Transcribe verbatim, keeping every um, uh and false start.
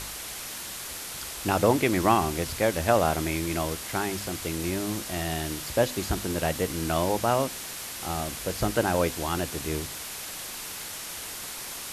Now, don't get me wrong, it scared the hell out of me, you know, trying something new, and especially something that I didn't know about, uh, but something I always wanted to do.